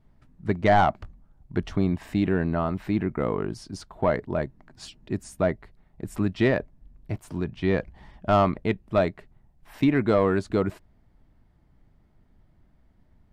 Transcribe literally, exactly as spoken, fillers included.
the gap between theater and non-theater goers is quite like, it's like, it's legit. It's legit. Um, it like, theater goers go to th-